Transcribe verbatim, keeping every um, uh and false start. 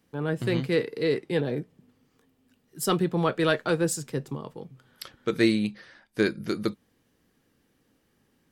And I think mm-hmm. it, it, you know, some people might be like, oh, this is kids Marvel. But the, the, the, the